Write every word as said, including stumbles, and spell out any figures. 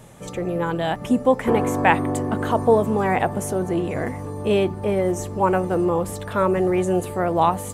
Eastern Uganda, people can expect a couple of malaria episodes a year. It is one of the most common reasons for lost